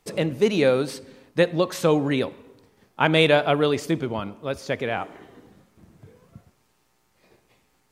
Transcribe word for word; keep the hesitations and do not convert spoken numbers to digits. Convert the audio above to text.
and videos that look so real. I made a, a really stupid one. Let's check it out.